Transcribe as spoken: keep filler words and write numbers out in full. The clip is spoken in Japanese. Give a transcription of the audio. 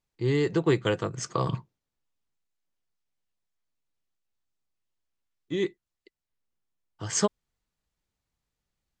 えー、どこ行かれたんですか？え、あ、そう、